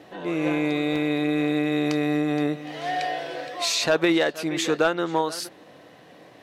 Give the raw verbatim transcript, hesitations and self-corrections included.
شب یتیم شدن ماست.